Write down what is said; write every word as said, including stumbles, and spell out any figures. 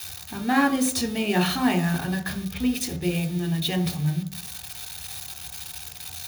A man is to me a higher and a completer being than a gentleman.